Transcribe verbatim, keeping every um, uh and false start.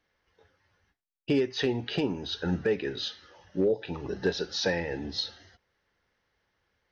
He had seen kings and beggars walking the desert sands.